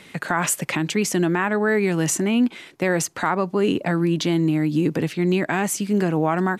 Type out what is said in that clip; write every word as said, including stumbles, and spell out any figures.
across the country. So no matter where you're listening, there is probably a region near you. But if you're near us, you can go to watermark